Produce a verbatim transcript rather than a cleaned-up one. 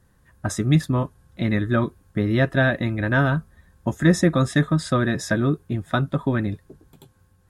Asimismo, en el blog "Pediatra en Granada" ofrece consejos sobre salud infanto-juvenil.